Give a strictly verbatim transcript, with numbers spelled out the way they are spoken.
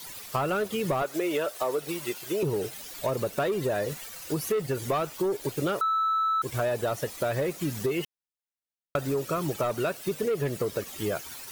हालांकि बाद में यह अवधि जितनी हो और बताई जाए उससे जज्बात को उतना उठाया जा सकता है कि देश आतंकवादियों का मुकाबला कितने घंटों तक किया।